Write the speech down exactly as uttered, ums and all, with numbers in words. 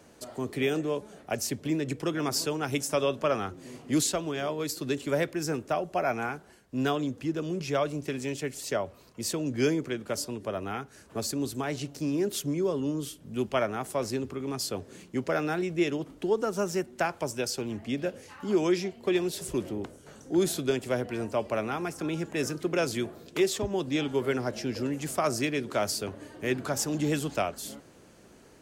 criando a disciplina de programação na rede estadual do Paraná. E o Samuel é o estudante que vai representar o Paraná na Olimpíada Mundial de Inteligência Artificial. Isso é um ganho para a educação do Paraná. Nós temos mais de quinhentos mil alunos do Paraná fazendo programação. E o Paraná liderou todas as etapas dessa Olimpíada e hoje colhemos esse fruto. O estudante vai representar o Paraná, mas também representa o Brasil. Esse é o modelo do governo Ratinho Júnior de fazer a educação, é a educação de resultados.